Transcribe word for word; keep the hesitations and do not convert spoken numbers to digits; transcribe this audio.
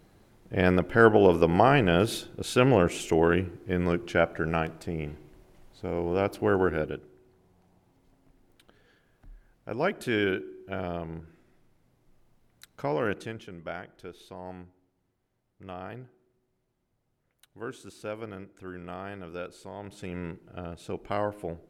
And the parable of the minas, a similar story in Luke chapter nineteen. So that's where we're headed. I'd like to um, call our attention back to Psalm nine. Verses seven and through nine of that psalm seem uh, so powerful.